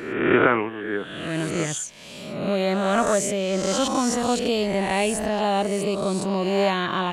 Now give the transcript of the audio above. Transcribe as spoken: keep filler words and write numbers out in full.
Buenos días. Buenos días. Muy bien, bueno, pues eh, entre esos consejos que intentáis trasladar desde Kontsumobide a, a la